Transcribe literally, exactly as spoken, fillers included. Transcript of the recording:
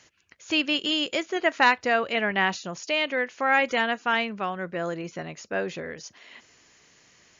C V E is the de facto international standard for identifying vulnerabilities and exposures.